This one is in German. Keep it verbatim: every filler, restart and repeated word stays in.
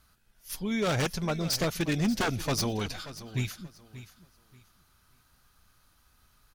Früher hätte man uns dafür den Hintern versohlt, rief